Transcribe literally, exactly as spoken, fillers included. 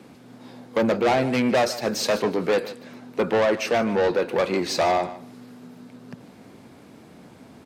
When the blinding dust had settled a bit, the boy trembled at what he saw.